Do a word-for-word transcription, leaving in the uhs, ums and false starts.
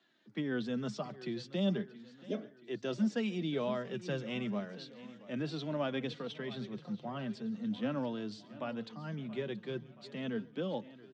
appears in the S O C two standard. Yep. It doesn't say E D R, it says antivirus. And this is one of my biggest frustrations with compliance in, in general is by the time you get a good standard built,